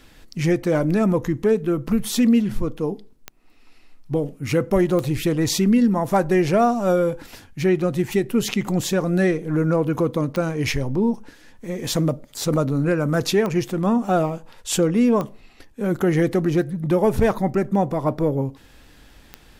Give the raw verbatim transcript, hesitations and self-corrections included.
j'ai été amené à m'occuper de plus de six mille photos. Bon, je n'ai pas identifié les six mille, mais enfin déjà, euh, j'ai identifié tout ce qui concernait le nord du Cotentin et Cherbourg, et ça m'a, ça m'a donné la matière justement à ce livre euh, que j'ai été obligé de refaire complètement par rapport au,